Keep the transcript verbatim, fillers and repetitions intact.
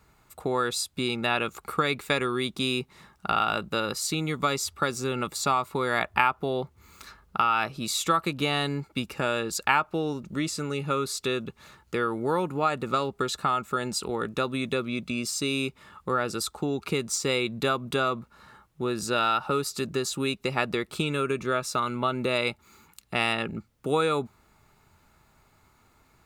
of course, being that of Craig Federighi, uh, the Senior Vice President of Software at Apple. Uh, he struck again because Apple recently hosted their Worldwide Developers Conference, or W W D C, or as us cool kids say, Dub Dub, was uh, hosted this week. They had their keynote address on Monday, and boy, oh